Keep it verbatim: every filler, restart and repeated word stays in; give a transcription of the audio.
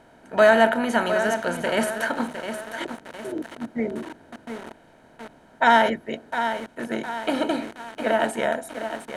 Voy a hablar con mis amigos después de esto. Sí. Ay, sí, ay, sí. Gracias, gracias.